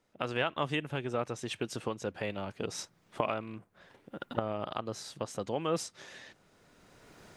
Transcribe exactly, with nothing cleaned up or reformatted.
Also wir hatten auf jeden Fall gesagt, dass die Spitze für uns der Pain Arc ist. Vor allem äh, alles, was da drum ist.